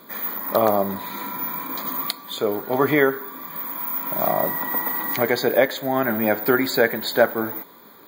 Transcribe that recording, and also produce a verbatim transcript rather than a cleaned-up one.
Um, so over here, uh, like I said, X one, and we have thirty second stepper.